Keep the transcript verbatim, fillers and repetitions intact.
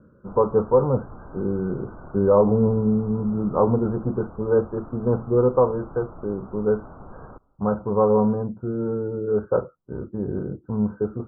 De qualquer forma, se, se algum, alguma das equipas pudesse ter sido vencedora, talvez pudesse mais provavelmente achar que, que, que merecesse o